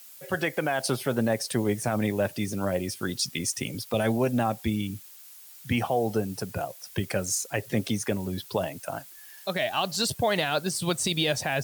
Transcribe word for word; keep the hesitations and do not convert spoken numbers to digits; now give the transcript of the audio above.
predict the matchups for the next two weeks, how many lefties and righties for each of these teams, but I would not be beholden to Belt because I think he's going to lose playing time. Okay, I'll just point out, this is what C B S has